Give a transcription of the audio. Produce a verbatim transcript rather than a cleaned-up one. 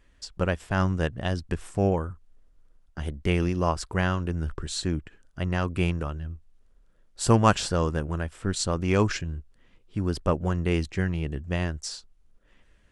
but I found that as before I had daily lost ground in the pursuit, I now gained on him. So much so that when I first saw the ocean, he was but one day's journey in advance.